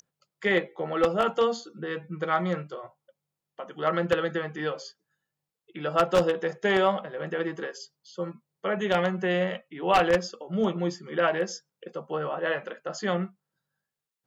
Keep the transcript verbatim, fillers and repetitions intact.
que como los datos de entrenamiento, particularmente el veinte veintidós, y los datos de testeo, el veinte veintitrés, son prácticamente iguales o muy muy similares, esto puede variar entre estación,